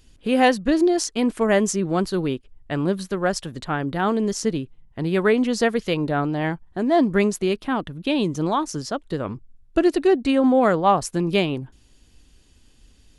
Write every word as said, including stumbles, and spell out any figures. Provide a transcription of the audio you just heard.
He has business in Forensi once a week and lives the rest of the time down in the city, and he arranges everything down there and then brings the account of gains and losses up to them. But it's a good deal more loss than gain.